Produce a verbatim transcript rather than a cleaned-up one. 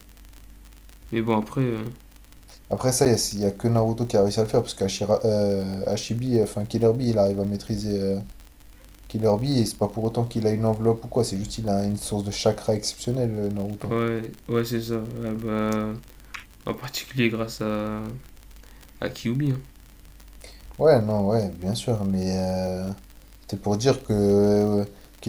Mais bon, après. euh, Après ça, il n'y a, y a que Naruto qui a réussi à le faire, parce qu'Ashira, euh, Hashibi, enfin Killer Bee, il arrive à maîtriser euh, Killer Bee, et c'est pas pour autant qu'il a une enveloppe ou quoi, c'est juste qu'il a une source de chakra exceptionnelle, euh, Naruto. Ouais, ouais, c'est ça. Ouais, bah, en particulier grâce à, à Kyuubi, hein. Ouais, non, ouais, bien sûr, mais euh, c'était pour dire que euh,